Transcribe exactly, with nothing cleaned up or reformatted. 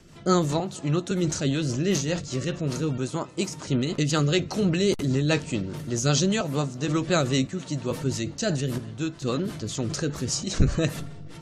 invente une automitrailleuse légère qui répondrait aux besoins exprimés et viendrait combler les lacunes. Les ingénieurs doivent développer un véhicule qui doit peser quatre virgule deux tonnes, attention très précis,